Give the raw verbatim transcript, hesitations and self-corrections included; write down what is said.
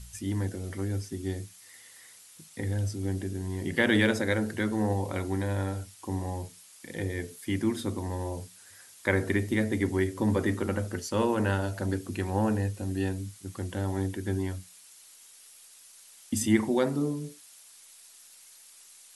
encima y todo el rollo, así que era súper entretenido. Y claro, y ahora sacaron creo como algunas como eh, features o como características de que podéis combatir con otras personas, cambiar Pokémones también. Lo encontraba muy entretenido. ¿Y sigue jugando?